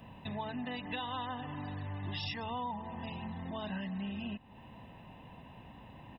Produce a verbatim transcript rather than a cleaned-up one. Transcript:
One day God will show me what I need.